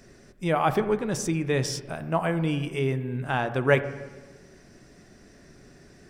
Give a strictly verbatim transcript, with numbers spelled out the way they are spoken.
You know, I think we're going to see this uh, not only in uh, the reg.